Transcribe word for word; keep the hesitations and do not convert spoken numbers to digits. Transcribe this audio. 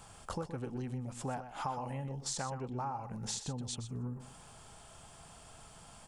click of it leaving the flat, hollow handle sounded loud in the stillness of the room.